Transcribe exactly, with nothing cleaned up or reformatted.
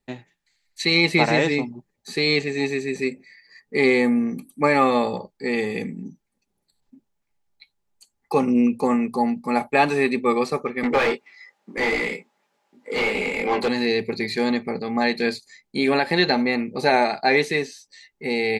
Sí, sí, sí, para eso, sí. ¿no? Sí, sí, sí, sí, sí, sí. Em, bueno, em, con, con, con, con las plantas y ese tipo de cosas, por ejemplo, hay eh, eh, montones de protecciones para tomar y todo eso. Y con la gente también. O sea, a veces